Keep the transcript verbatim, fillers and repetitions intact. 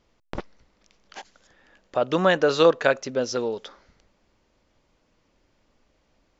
подумай дозор как тебя зовут